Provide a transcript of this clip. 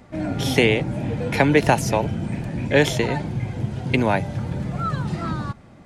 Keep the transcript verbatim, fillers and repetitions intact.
Lle cymdeithasol, y lle, unwaith.